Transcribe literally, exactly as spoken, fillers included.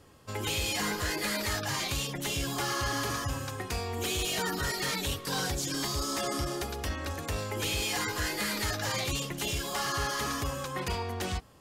Ndiyo maana nabarikiwa, ndiyo maana niko juu, ndiyo maana nabarikiwa.